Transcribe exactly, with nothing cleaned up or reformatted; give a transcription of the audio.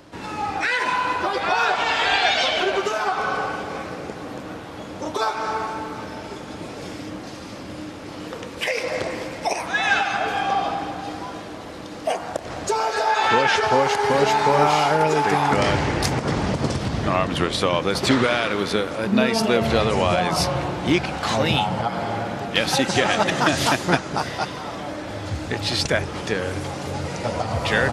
Push, push, push, push. Early down. Arms were soft. That's too bad. It was a, a nice lift otherwise. You can clean. Yes, you can. It's just that uh, jerk.